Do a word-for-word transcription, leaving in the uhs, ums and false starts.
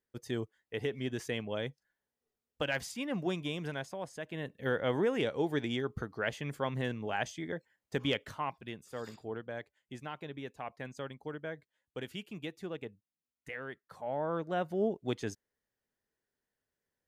too. It hit me the same way. But I've seen him win games, and I saw a second or a really a over the year progression from him last year to be a competent starting quarterback. He's not going to be a top ten starting quarterback, but if he can get to like a Derek Carr level, which is